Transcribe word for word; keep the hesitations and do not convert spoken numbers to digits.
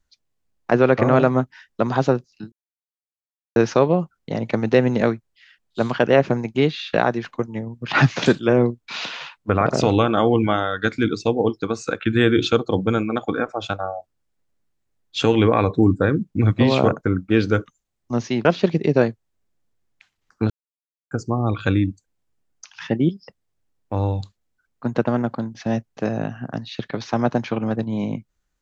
عايز اقول لك ان هو اه. لما لما حصلت الاصابه يعني كان متضايق مني قوي. لما خد اعفاء من الجيش قعد يشكرني والحمد لله. بالعكس والله، انا اول ما جات لي الاصابه قلت بس اكيد هي دي اشاره ربنا ان انا اخد اعفاء عشان شغلي بقى على طول، فاهم؟ مفيش هو وقت للجيش ده. نصيب. عارف شركه ايه طيب؟ حاجة اسمها الخليل. الخليل. اه. كنت اتمنى كنت سمعت آه، عن الشركه، بس عامه شغل مدني